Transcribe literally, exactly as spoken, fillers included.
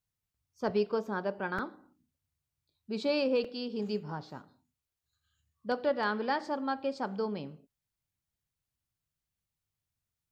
सभी को सादर प्रणाम। विषय है कि हिंदी भाषा। डॉक्टर रामविलास शर्मा के शब्दों में